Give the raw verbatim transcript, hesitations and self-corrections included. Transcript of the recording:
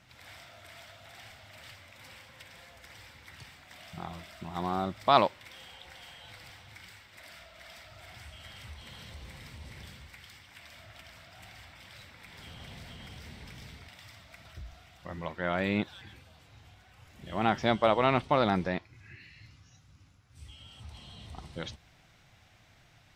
Vamos al palo. Buen bloqueo ahí. Y buena acción para ponernos por delante.